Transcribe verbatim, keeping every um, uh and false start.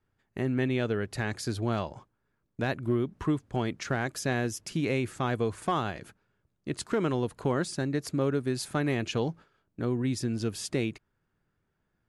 and many other attacks as well. That group Proofpoint tracks as T A five oh five. It's criminal, of course, and its motive is financial, no reasons of state.